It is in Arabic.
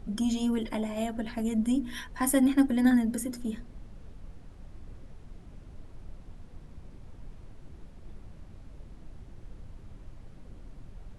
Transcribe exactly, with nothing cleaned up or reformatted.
الدي جي والالعاب والحاجات دي، حاسه ان احنا كلنا هنتبسط فيها.